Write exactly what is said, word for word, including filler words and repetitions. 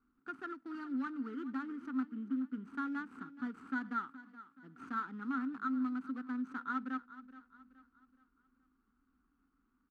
kasalukuyang one-way dahil sa matinding pinsala sa kalsada. Nagsaan naman ang mga sugatan sa Abra